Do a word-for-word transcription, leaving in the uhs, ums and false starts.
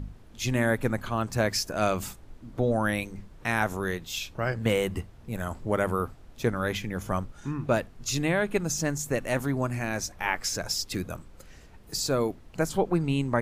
generic in the context of boring, average, right. mid, you know, whatever generation you're from, mm. but generic in the sense that everyone has access to them. So that's what we mean by